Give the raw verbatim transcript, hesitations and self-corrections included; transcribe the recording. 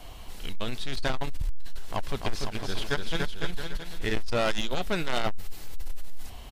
Ubuntu sound. I'll put this in the description. Is uh, you open uh,